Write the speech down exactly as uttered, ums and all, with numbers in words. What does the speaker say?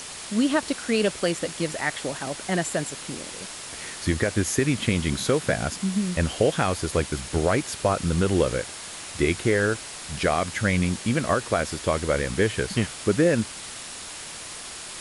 We have to create a place that gives actual help and a sense of community. So you've got this city changing so fast, mm-hmm. and Hull House is like this bright spot in the middle of it. Daycare, job training, even art classes talk about ambitious. Yeah. But then